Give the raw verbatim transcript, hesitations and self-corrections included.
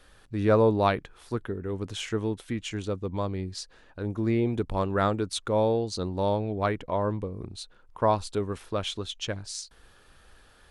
The yellow light flickered over the shriveled features of the mummies and gleamed upon rounded skulls and long white arm bones crossed over fleshless chests.